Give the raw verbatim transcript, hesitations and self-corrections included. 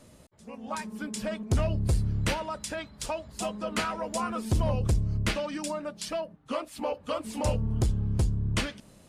Relax and take notes while I take totes of the marijuana smoke. Throw you in a choke, gun smoke, gun smoke.